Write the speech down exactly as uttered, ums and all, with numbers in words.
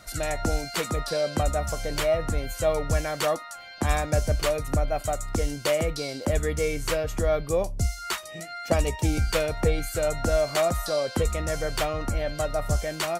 Smack won't take me to motherfucking heaven. So when I'm broke, I'm at the plugs motherfucking begging. Every day's a struggle, trying to keep the pace of the hustle, taking every bone and motherfucking muscle.